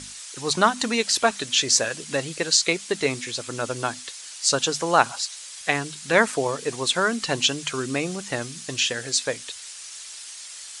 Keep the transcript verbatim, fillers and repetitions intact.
It was not to be expected, she said, that he could escape the dangers of another night, such as the last, and, therefore, it was her intention to remain with him and share his fate.